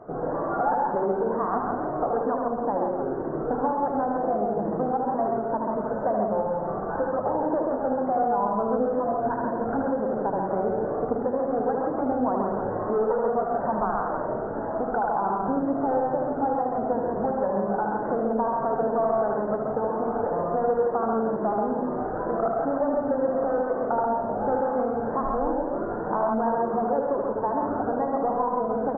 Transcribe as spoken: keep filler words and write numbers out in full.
Actually, we have, but we've not been saved. The whole organisation, we want to make this cemetery sustainable. We've got all sorts of things going on. We're really trying to attract people to come to the cemetery, because believe me, once you've been in one, you will always want to come back. We've got um, beautiful fifty-five acres of woodland um, between the Bath Road and the Royal Road and Bristol, to explore the farms and zones. We've got two wonderful historic um, social chapels, um, where we have all sorts of events. At the moment we're holding